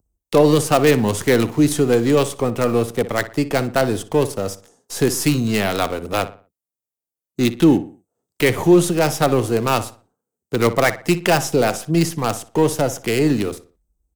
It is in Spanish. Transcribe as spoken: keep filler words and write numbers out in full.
Todos sabemos que el juicio de Dios contra los que practican tales cosas se ciñe a la verdad. Y tú, que juzgas a los demás, pero practicas las mismas cosas que ellos,